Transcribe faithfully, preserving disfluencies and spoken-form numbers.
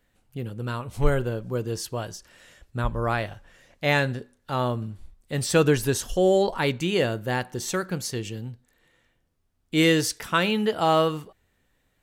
you know, the mount where the where this was, Mount Moriah. And um, and so there's this whole idea that the circumcision is kind of